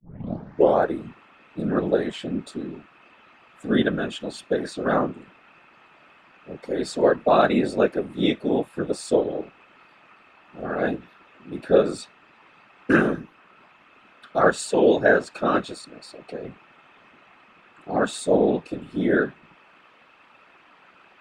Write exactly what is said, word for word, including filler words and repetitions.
body in relation to three-dimensional space around you. Okay, so our body is like a vehicle for the soul, all right, because our soul has consciousness, okay? Our soul can hear